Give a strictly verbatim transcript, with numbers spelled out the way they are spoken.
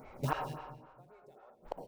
ก็ที่จอดรถ